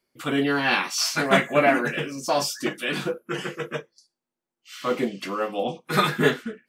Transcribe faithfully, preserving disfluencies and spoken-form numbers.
put in your ass. Or like, whatever it is. It's all stupid. Fucking dribble.